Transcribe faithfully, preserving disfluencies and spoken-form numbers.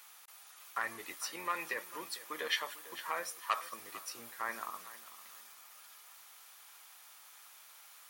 Ein Medizinmann, der Blutsbrüderschaft gutheißt, hat von Medizin keine Ahnung.